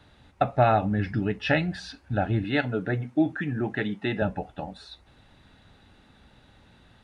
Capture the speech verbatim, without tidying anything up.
À part Mejdouretchensk, la rivière ne baigne aucune localité d'importance.